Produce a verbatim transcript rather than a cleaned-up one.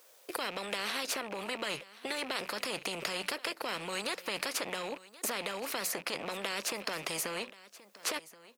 Kết quả bóng đá hai trăm bốn mươi bảy, nơi bạn có thể tìm thấy các kết quả mới nhất về các trận đấu, giải đấu và sự kiện bóng đá trên toàn thế giới. Check.